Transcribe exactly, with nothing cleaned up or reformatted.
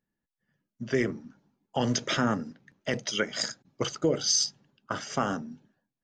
Ddim, ond pan, edrych, wrth gwrs, a phan.